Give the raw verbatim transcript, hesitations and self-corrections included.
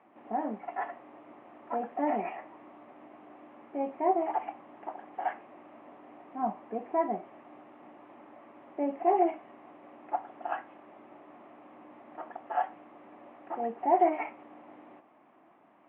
Oh. Big feather. Big feather. Oh, big feather. Big feather. Big feather.